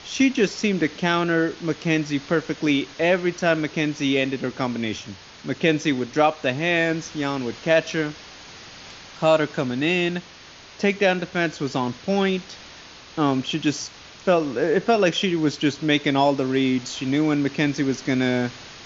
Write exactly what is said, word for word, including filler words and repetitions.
She just seemed to counter Mackenzie perfectly every time Mackenzie ended her combination. Mackenzie would drop the hands, Jan would catch her. Caught her coming in. Takedown defense was on point. Um, she just felt, it felt like she was just making all the reads. She knew when Mackenzie was gonna